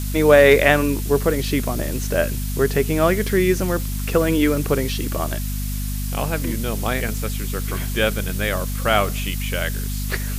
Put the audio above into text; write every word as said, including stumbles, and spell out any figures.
anyway, and we're putting sheep on it instead. We're taking all your trees and we're killing you and putting sheep on it. I'll have you know, my ancestors are from Devon and they are proud sheep shaggers.